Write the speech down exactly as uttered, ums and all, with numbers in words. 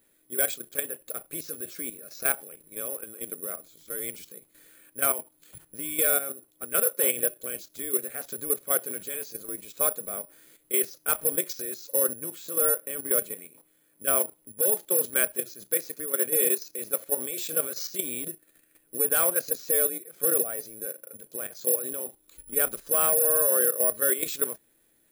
You actually plant a, a piece of the tree, a sapling, you know, in, in the ground. So it's very interesting. Now, the um, another thing that plants do, it has to do with parthenogenesis, we just talked about, is apomixis or nuclear embryogeny. Now, both those methods is basically what it is, is the formation of a seed without necessarily fertilizing the, the plant. So, you know, you have the flower or, or a variation of a